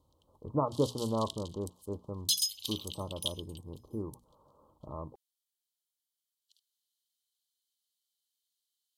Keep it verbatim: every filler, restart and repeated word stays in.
it's not just an announcement. There's there's some food for thought I've added in here too. Um,